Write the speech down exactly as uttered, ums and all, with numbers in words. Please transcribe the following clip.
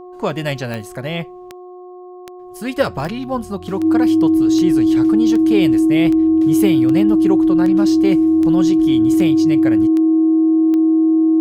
くは出ないんじゃないですかね。続いてはバリー・ボンズの記録からひとつ、シーズンひゃくにじゅう敬遠ですね。にせんよねんの記録となりまして、この時期にせんいちねんから